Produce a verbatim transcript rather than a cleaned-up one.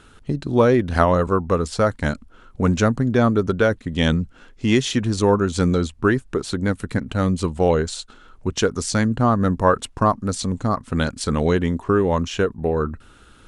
He delayed, however, but a second. When jumping down to the deck again, he issued his orders in those brief but significant tones of voice, which at the same time imparts promptness and confidence in a waiting crew on shipboard.